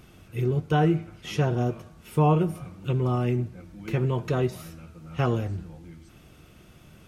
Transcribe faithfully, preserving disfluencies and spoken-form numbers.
Aelodau, siarad, ffordd, ymlaen, cefnogaeth, Helen.